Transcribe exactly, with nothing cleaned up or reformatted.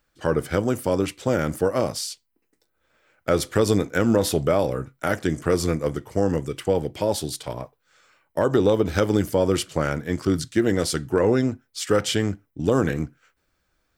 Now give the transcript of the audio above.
part of Heavenly Father's plan for us. As President M. Russell Ballard, acting president of the Quorum of the Twelve Apostles, taught, our beloved Heavenly Father's plan includes giving us a growing, stretching, learning,